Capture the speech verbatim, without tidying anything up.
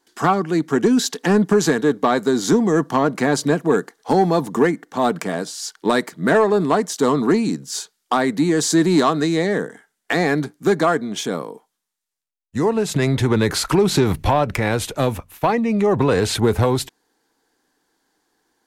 Proudly produced and presented by the Zoomer Podcast Network, home of great podcasts like Marilyn Lightstone Reads, Idea City on the Air, and The Garden Show. You're listening to an exclusive podcast of Finding Your Bliss with host